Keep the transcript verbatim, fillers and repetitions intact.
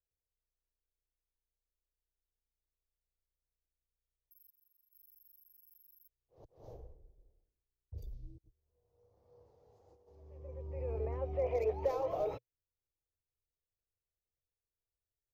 Heading south on